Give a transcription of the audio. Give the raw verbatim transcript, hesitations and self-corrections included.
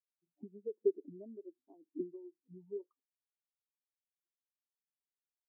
He visited a number of sites in both New York